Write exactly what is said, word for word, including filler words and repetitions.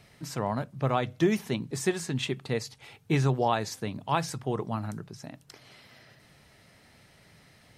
answer on it, but I do think a citizenship test is a wise thing. I support it one hundred percent.